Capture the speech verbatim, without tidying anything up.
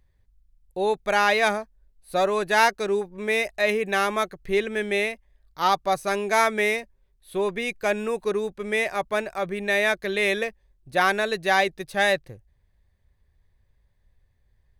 ओ प्रायः सरोजाक रूपमे एहि नामक फिल्ममे आ पसंगामे सोबिकन्नुक रूपमे अपन अभिनयक लेल जानल जाइत छथि।